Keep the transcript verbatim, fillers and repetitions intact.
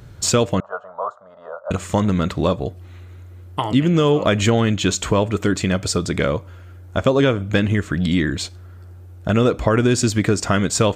self on judging most media at a fundamental level. Oh, Even man. though I joined just twelve to thirteen episodes ago, I felt like I've been here for years. I know that part of this is because time itself